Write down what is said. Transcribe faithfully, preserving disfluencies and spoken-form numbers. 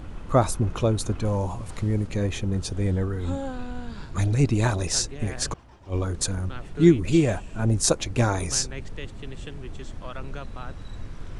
Craftsman closed the door of communication into the inner room. "My Lady Alice," he exclaimed in a low tone. "You here, and in such a guise." My next destination, which is Aurangabad.